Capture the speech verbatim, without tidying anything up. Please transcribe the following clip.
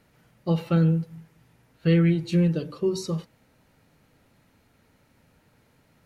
often vary during the course of